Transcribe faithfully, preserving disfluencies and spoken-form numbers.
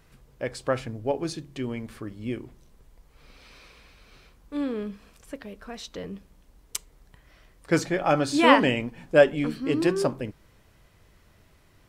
expression, what was it doing for you? Mm, that's a great question. Because I'm assuming yeah. that you mm-hmm. it did something.